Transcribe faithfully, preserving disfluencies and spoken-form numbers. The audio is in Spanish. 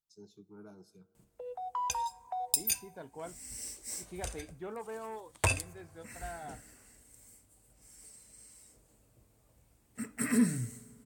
en su ignorancia. Sí, sí, tal cual. Y fíjate, yo lo veo también desde otra...